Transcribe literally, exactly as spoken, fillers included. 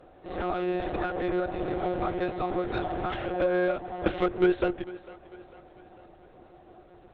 Faites-moi ça.